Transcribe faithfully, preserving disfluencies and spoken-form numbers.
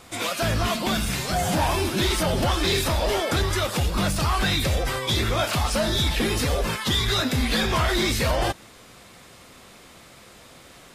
我在拉破子，往里走，往里走，跟着狗哥啥没有？一盒塔山，一瓶酒，一个女人玩一宿。